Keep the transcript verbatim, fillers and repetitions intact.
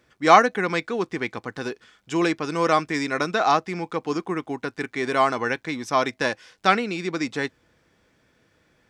வியாழக்கிழமைக்கு ஒத்திவைக்கப்பட்டது. ஜூலை பதினோராம் தேதி நடந்த அதிமுக பொதுக்குழு கூட்டத்திற்கு எதிரான வழக்கை விசாரித்த தனி நீதிபதி ஜெய